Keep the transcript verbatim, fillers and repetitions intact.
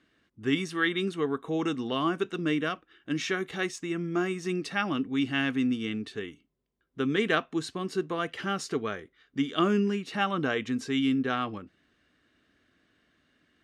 These readings were recorded live at the meetup and showcase the amazing talent we have in the N T. The meetup was sponsored by Castaway, the only talent agency in Darwin.